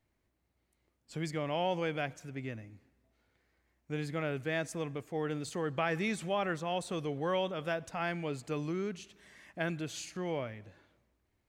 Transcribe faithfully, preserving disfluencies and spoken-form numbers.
So he's going all the way back to the beginning. Then he's going to advance a little bit forward in the story. By these waters also the world of that time was deluged and destroyed.